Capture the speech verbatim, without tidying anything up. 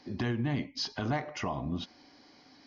donates electrons